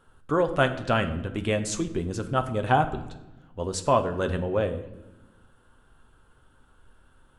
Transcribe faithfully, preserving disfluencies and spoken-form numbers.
Burl thanked Diamond and began sweeping as if nothing had happened, while his father led him away.